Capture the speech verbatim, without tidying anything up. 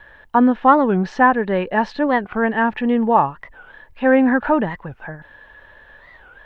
On the following Saturday, Esther went for an afternoon walk, carrying her kodak with her.